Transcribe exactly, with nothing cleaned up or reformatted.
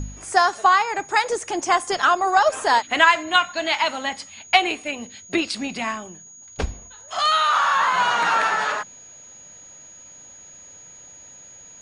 It's a fired apprentice contestant, Omarosa. And I'm not gonna ever let anything beat me down.